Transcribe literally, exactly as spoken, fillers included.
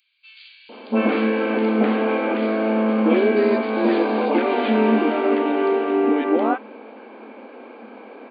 Wait, what?